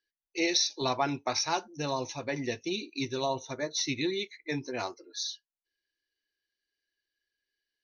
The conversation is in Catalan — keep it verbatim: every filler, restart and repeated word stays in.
És l'avantpassat de l'alfabet llatí i de l'alfabet ciríl·lic, entre altres.